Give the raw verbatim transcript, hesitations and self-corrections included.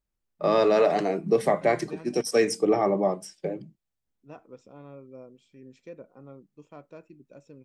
اه لا لا، انا الدفعه بتاعتي فاهم. كمبيوتر ساينس كلها على بعض، فاهم. لا بس انا لا- مش مش كده، انا الدفعه بتاعتي بتقسم